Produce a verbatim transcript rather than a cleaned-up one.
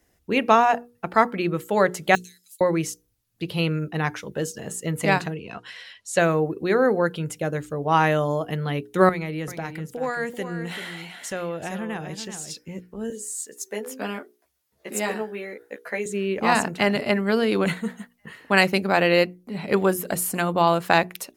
we had bought a property before together before we became an actual business in San yeah. Antonio. So we were working together for a while and like throwing ideas, throwing back, ideas and back and forth. And, and so, so I don't know. It's just, know. it was, it's been, it's been a, it's yeah. been a weird, a crazy, yeah. awesome time. And, and really when, when I think about it, it, it was a snowball effect